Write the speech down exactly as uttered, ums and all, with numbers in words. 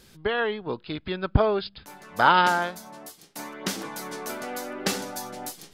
Barry will keep you in the post. Bye.